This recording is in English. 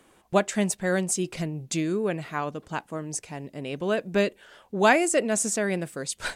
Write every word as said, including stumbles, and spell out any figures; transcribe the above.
what transparency can do and how the platforms can enable it. But why is it necessary in the first place?